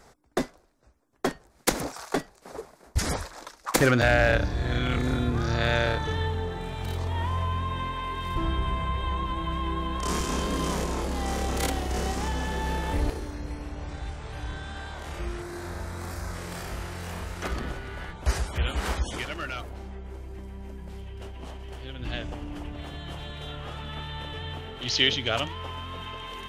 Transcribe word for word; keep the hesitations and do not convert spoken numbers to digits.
Hit him in the head. Get him? Get him or no? Hit him in the head. You serious? You got him?